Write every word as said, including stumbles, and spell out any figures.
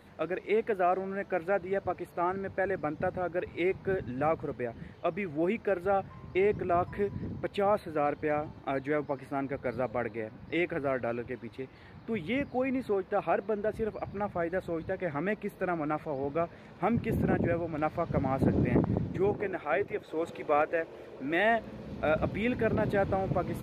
अगर एक हज़ार उन्होंने कर्जा दिया पाकिस्तान में पहले बनता था अगर एक लाख रुपया, अभी वही कर्जा एक लाख पचास हज़ार रुपया जो है पाकिस्तान का कर्जा बढ़ गया है एक हज़ार डॉलर के पीछे। तो ये कोई नहीं सोचता, हर बंदा सिर्फ अपना फ़ायदा सोचता है कि हमें किस तरह मुनाफा होगा, हम किस तरह जो है वो मुनाफा कमा सकते हैं, जो कि नहायत ही अफसोस की बात है। मैं अपील करना चाहता हूँ पाकिस्तान